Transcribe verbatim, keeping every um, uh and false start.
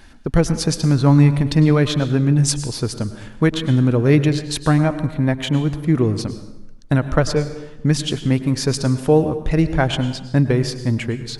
The present system is only a continuation of the municipal system, which, in the Middle Ages, sprang up in connection with feudalism, an oppressive, mischief-making system full of petty passions and base intrigues.